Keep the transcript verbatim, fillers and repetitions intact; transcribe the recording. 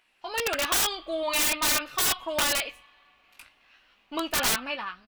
เพราะมันอยู่ในห้องกูไงมันครอบครัวเลยมึงจะล้างไม่ล้าง